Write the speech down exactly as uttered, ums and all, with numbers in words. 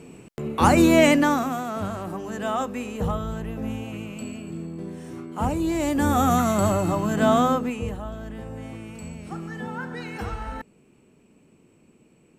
आइए ना हमरा बिहार में, आइए ना हमरा बिहार।